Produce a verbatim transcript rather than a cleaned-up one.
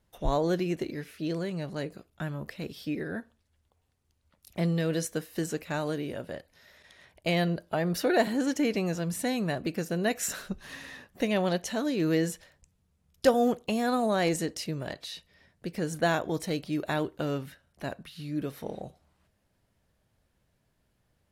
quality that you're feeling of like, I'm okay here, and notice the physicality of it. And I'm sort of hesitating as I'm saying that because the next thing I want to tell you is don't analyze it too much, because that will take you out of that beautiful